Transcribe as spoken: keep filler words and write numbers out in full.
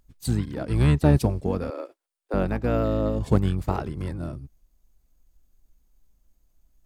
质疑啊，因为在中国的的那个婚姻法里面呢，